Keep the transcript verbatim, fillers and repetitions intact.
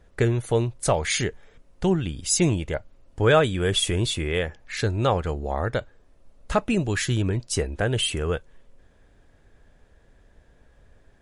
跟风造势，都理性一点，不要以为玄学是闹着玩的，它并不是一门简单的学问。